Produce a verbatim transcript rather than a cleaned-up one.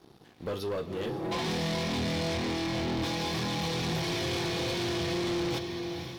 Bardzo ładnie.